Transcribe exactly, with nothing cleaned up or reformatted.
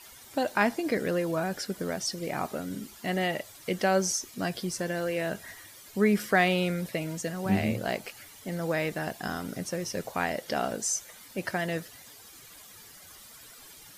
But I think it really works with the rest of the album, and it it does, like you said earlier, reframe things in a way, mm-hmm. like in the way that um, It's Oh So Quiet does. It kind of